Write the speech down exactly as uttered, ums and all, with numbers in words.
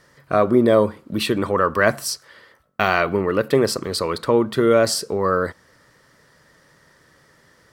Uh, we know we shouldn't hold our breaths uh, when we're lifting. That's something that's always told to us. Or